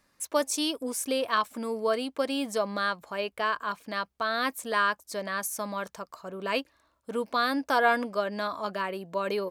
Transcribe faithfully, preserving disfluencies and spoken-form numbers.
त्यसपछि उसले आफ्नो वरिपरि जम्मा भएका आफ्ना पाँच लाखजना समर्थकहरूलाई रूपान्तरण गर्न अगाडि बढ्यो।